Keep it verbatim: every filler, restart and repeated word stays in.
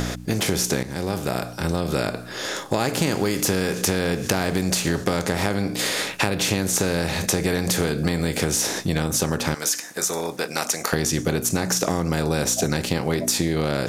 Interesting. I love that. I love that. Well, I can't wait to, to dive into your book. I haven't had a chance to, to get into it, mainly because, you know, the summertime is, is a little bit nuts and crazy, but it's next on my list, and I can't wait to uh,